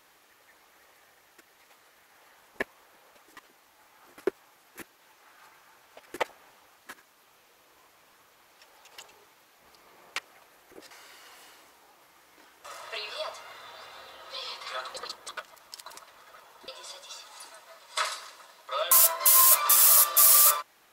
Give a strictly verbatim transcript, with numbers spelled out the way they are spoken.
Привет. Привет. Иди садись. Правильно.